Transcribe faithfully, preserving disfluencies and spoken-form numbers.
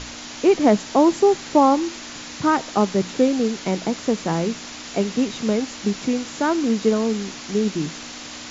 It has also formed part of the training and exercise engagements between some regional navies.